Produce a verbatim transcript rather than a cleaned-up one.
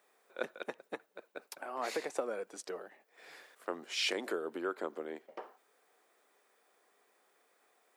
Oh, I think I saw that at the store. From Schenker Beer Company.